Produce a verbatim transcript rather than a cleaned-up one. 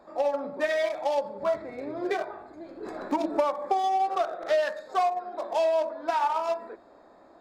on day of wedding to perform a song of love